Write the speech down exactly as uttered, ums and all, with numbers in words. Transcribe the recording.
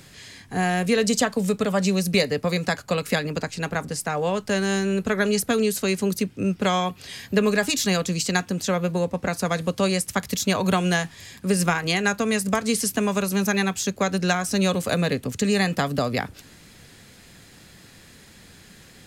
Wiele dzieciaków wyprowadziły z biedy, powiem tak kolokwialnie, bo tak się naprawdę stało. Ten program nie spełnił swojej funkcji prodemograficznej. Oczywiście nad tym trzeba by było popracować, bo to jest faktycznie ogromne wyzwanie. Natomiast bardziej systemowe rozwiązania na przykład dla seniorów emerytów, czyli renta wdowia.